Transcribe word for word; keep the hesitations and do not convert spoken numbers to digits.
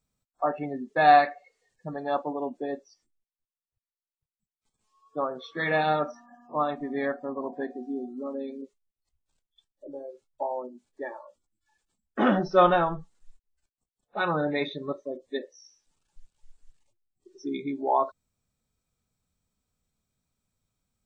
arching his back, coming up a little bit, going straight out, flying through the air for a little bit because he was running, and then falling down. So now, final animation looks like this. You see, he walks